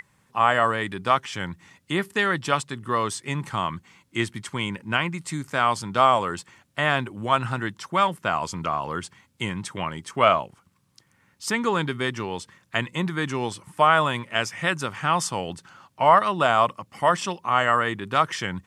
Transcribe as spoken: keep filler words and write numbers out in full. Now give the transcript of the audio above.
I R A deduction if their adjusted gross income is between ninety-two thousand dollars and one hundred twelve thousand dollars in twenty twelve. Single individuals and individuals filing as heads of households are allowed a partial I R A deduction